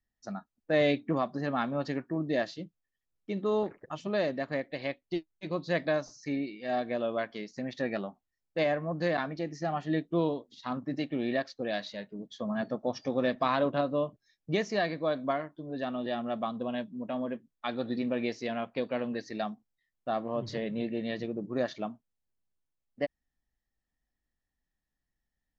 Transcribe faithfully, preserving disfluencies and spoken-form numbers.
না, তাই একটু ভাবতেছিলাম আমি হচ্ছে একটু ট্যুর দিয়ে আসি। কিন্তু আসলে দেখো একটা হেক্টিক হচ্ছে একটা সি গেল বা কি সেমিস্টার গেল, তো এর মধ্যে আমি চাইতেছিলাম আসলে একটু শান্তিতে একটু রিল্যাক্স করে আসি আর কি, বুঝছো? মানে এত কষ্ট করে পাহাড়ে ওঠা তো গেছি আগে কয়েকবার, তুমি তো জানো যে আমরা বান্দরবানে মোটামুটি আগে দুই তিনবার গেছি, আমরা কেওক্রাডং গেছিলাম, তারপর হচ্ছে নীলগিরি নীলাচল কিন্তু ঘুরে আসলাম।